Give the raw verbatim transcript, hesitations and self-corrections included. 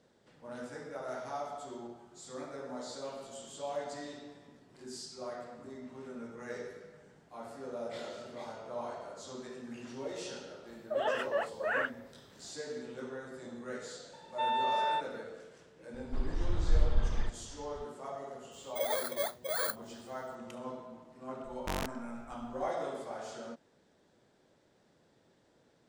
When I think that I have to surrender myself to society, it's like being put in a grave. I feel that as if I have died. And so the individuation of the individuals, or being saved and liberated in grace. But at the other end of it, an individualism which would destroy the fabric of society, which if I could not, not go on in an unbridled fashion,